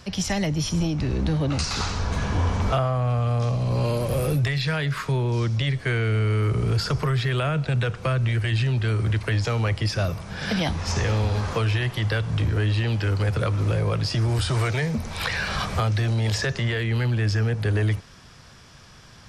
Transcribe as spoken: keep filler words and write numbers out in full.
Qui ça, elle a décidé de, de renoncer? euh, Déjà, il faut dire que ce projet-là ne date pas du régime de, du président Macky Sall. Très bien. C'est un projet qui date du régime de Maître Abdoulaye Wade. Si vous vous souvenez, en deux mille sept, il y a eu même les émeutes de l'électricité.